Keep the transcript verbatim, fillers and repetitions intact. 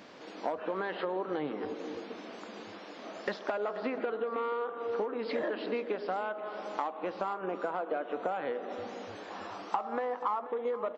और तुम्हें शऊर नहीं है। इसका लफ्जी तर्जुमा थोड़ी सी तशरीह के साथ आपके सामने कहा जा चुका है। अब मैं आपको ये बता